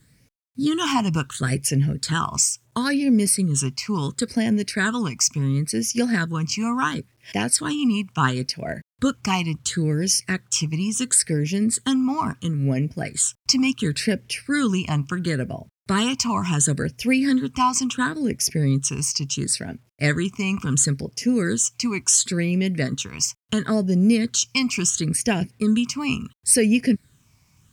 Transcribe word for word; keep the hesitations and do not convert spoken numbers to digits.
You know how to book flights and hotels. All you're missing is a tool to plan the travel experiences you'll have once you arrive. That's why you need Viator. Book guided tours, activities, excursions, and more in one place to make your trip truly unforgettable. Viator has over three hundred thousand travel experiences to choose from. Everything from simple tours to extreme adventures, and all the niche, interesting stuff in between. So you can